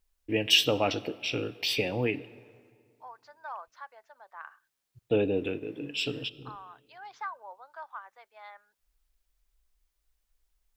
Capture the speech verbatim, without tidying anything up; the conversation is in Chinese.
这边吃的话是是甜味的。哦，真的哦，差别这么大。对对对对对，是的，是的。嗯，因为像我温哥华这边